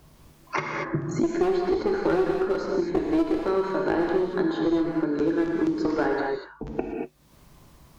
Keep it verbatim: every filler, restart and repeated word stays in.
Sie fürchtete Folgekosten für Wegebau, Verwaltung, Anstellung von Lehrern und so weiter.